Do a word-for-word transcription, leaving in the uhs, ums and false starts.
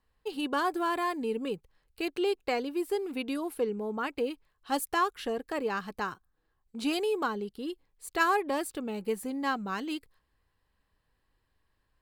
હિબા દ્વારા નિર્મિત કેટલીક ટેલિવિઝન વીડિયો ફિલ્મો માટે હસ્તાક્ષર કર્યા હતા, જેની માલિકી સ્ટારડસ્ટ મેગેઝિનના માલિક